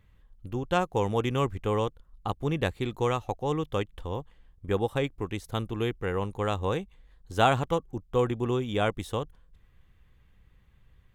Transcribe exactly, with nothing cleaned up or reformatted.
দুটা কৰ্মদিনৰ ভিতৰত আপুনি দাখিল কৰা সকলো তথ্য ব্যৱসায়িক প্ৰতিস্থানটোলৈ প্ৰেৰণ কৰা হয়, যাৰ হাতত উত্তৰ দিবলৈ ইয়াৰ পিছত